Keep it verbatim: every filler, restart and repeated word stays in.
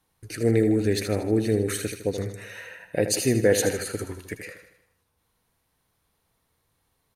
Хөтөлбөрийн үйл ажиллагаа хуулийн өөрчлөлт болон ажлын байр солигдоход хүргэдэг.